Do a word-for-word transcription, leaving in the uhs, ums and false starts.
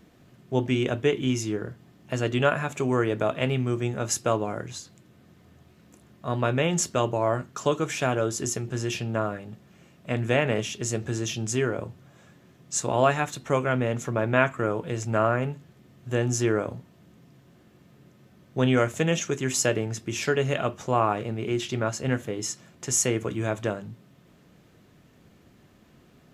will be a bit easier, as I do not have to worry about any moving of spell bars. On my main spell bar, Cloak of Shadows is in position nine, and Vanish is in position zero, so all I have to program in for my macro is nine, then zero. When you are finished with your settings, be sure to hit Apply in the H D Mouse interface to save what you have done.